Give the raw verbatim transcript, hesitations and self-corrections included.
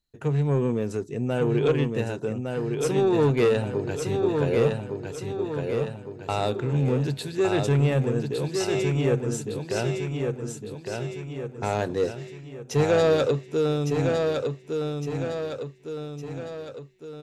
커피 먹으면서 옛날 우리 어릴 때 하던 옛날 우리 스무고개 한번 같이 해볼까요? 한번 같이 해볼까요? 아, 그럼 먼저 주제를 아, 정해야 되는데 주제를 정해야 되습니까? 아, 네. 제가 어떤 제가 어떤 제가 어떤 제가 어떤